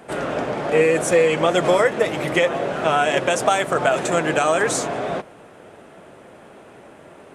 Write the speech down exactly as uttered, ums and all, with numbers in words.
It's a motherboard that you could get uh, at Best Buy for about two hundred dollars.